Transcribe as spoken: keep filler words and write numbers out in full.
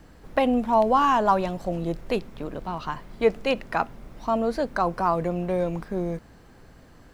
เป็นเพราะว่าเรายังคงยึดติดอยู่หรือเปล่าคะยึดติดกับความรู้สึกเก่าๆเดิมๆคือ